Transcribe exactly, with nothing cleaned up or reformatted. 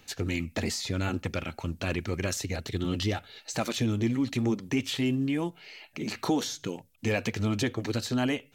secondo me impressionante per raccontare i progressi che la tecnologia sta facendo nell'ultimo decennio. Il costo della tecnologia computazionale